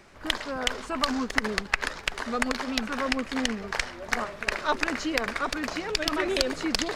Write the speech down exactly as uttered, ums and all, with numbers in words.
Cât să vă mulțumim. Vă mulțumim. Să vă mulțumim. Da. Apreciem, apreciem. Mulțumim. Și